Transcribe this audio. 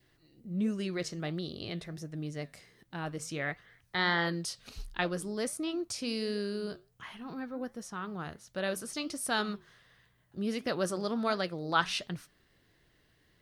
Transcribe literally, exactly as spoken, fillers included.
newly written by me in terms of the music uh, this year. And I was listening to, I don't remember what the song was, but I was listening to some music that was a little more like lush and